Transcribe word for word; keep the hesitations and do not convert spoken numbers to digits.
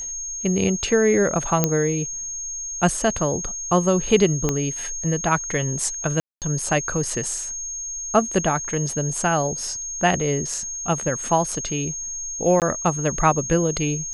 in the interior of Hungary, a settled, although hidden belief in the doctrines of the metempsychosis, of the doctrines themselves, that is, of their falsity, or of their probability,